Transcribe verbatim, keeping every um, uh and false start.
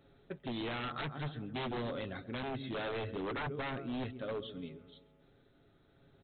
La actividad ha trascendido en las grandes ciudades de Europa y Estados Unidos.